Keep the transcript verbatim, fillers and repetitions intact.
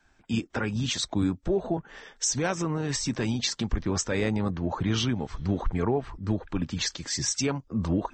и трагическую эпоху, связанную с титаническим противостоянием двух режимов, двух миров, двух политических систем, двух